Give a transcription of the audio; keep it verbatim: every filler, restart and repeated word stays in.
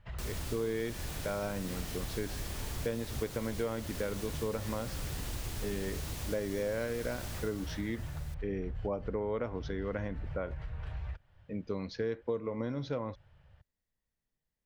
Esto es cada año, entonces este año supuestamente van a quitar dos horas más. Eh, la idea era reducir eh, cuatro horas o seis horas en total. Entonces por lo menos se avanzó